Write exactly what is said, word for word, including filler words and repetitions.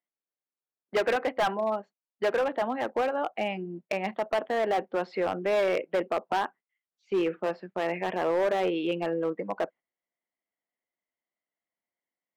yo creo que estamos, yo creo que estamos de acuerdo en, en esta parte de la actuación de, del papá. Sí, fue, fue desgarradora y en el último capítulo